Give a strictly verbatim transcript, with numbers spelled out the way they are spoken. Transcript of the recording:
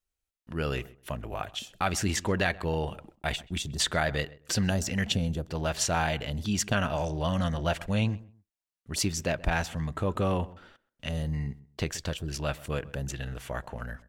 really fun to watch. Obviously, he scored that goal. I sh- we should describe it. Some nice interchange up the left side, and he's kind of all alone on the left wing. Receives that pass from Moukoko and takes a touch with his left foot, bends it into the far corner.